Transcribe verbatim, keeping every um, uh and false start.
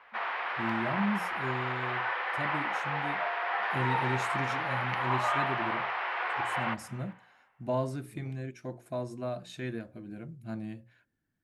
Yalnız, eee, tabii şimdi ele eleştirici yani eleştirebilirim Türk sinemasını. Bazı filmleri çok fazla şey de yapabilirim, hani